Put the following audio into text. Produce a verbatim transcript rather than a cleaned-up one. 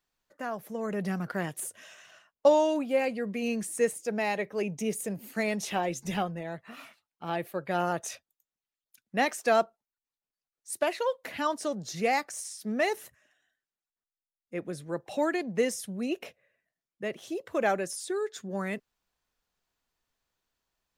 Thou Florida Democrats. Oh, yeah, you're being systematically disenfranchised down there. I forgot. Next up, Special Counsel Jack Smith. It was reported this week that he put out a search warrant